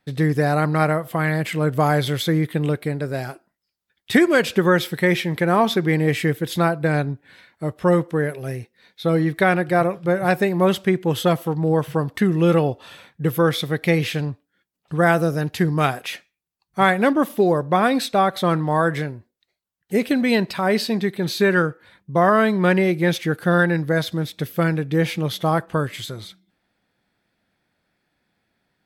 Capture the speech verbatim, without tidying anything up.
to do that. I'm not a financial advisor, so you can look into that. Too much diversification can also be an issue if it's not done appropriately. So you've kind of got to, but I think most people suffer more from too little diversification rather than too much. All right, number four, buying stocks on margin. It can be enticing to consider borrowing money against your current investments to fund additional stock purchases.